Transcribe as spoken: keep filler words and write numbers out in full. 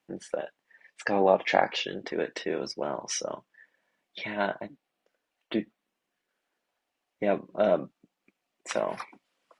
It's that it's got a lot of traction to it too as well. So yeah, I do. Yeah. Um. So